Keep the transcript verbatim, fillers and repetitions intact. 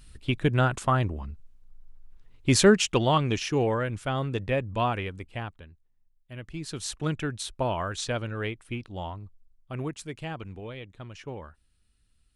but he could not find one. He searched along the shore and found the dead body of the captain and a piece of splintered spar seven or eight feet long on which the cabin boy had come ashore.